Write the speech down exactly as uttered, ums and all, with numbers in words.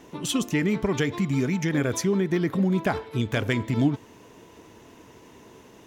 Sostiene i progetti di rigenerazione delle comunità, interventi multi